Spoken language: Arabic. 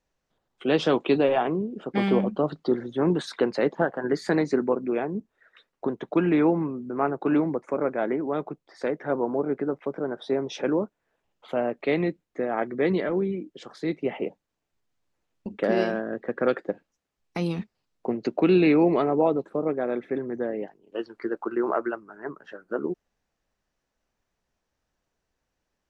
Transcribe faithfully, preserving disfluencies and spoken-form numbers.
فلاشة وكده يعني، فكنت امم. بحطها في التلفزيون. بس كان ساعتها كان لسه نازل برضو يعني. كنت كل يوم، بمعنى كل يوم بتفرج عليه، وانا كنت ساعتها بمر كده بفترة نفسية مش حلوة. فكانت عجباني قوي شخصية يحيى ك... اوكي. ككاركتر. ايوه. كنت كل يوم انا بقعد اتفرج على الفيلم ده يعني، لازم كده كل يوم قبل ما انام اشغله.